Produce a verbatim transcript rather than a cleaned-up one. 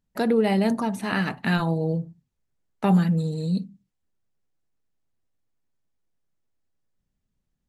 ก็ดูแลเรื่องความสะอาดเอาประมาณนี้